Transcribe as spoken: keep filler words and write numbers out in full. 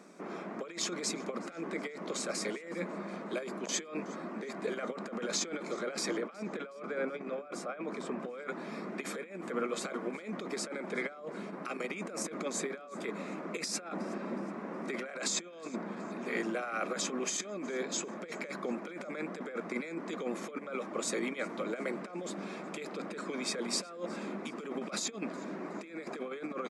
Por eso que es importante que esto se acelere, la discusión de este, en la Corte de Apelaciones, que ojalá se levante la orden de no innovar. Sabemos que es un poder diferente, pero los argumentos que se han entregado ameritan ser considerados, que esa declaración, de la resolución de sus pescas es completamente pertinente y conforme a los procedimientos. Lamentamos que esto esté judicializado y preocupación tiene este gobierno regional